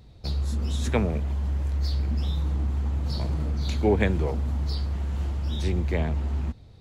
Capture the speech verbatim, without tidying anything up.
しかも気候変動、人権、